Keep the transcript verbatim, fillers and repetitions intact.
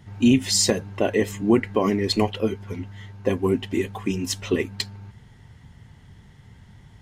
Eve said that if Woodbine is not open, there won't be a Queen's Plate.